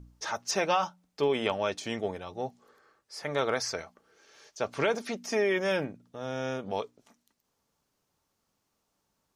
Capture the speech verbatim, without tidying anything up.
자체가 또 이 영화의 주인공이라고 생각을 했어요. 자, 브래드 피트는 음, 뭐